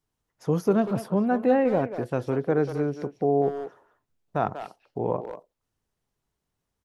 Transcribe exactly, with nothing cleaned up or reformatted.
そうするとなんかそんな出会いがあってさ、それからずっとこう、さ、こ